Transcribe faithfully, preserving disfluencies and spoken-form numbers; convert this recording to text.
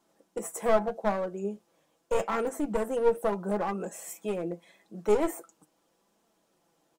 It's terrible quality. It honestly doesn't even feel good on the skin. This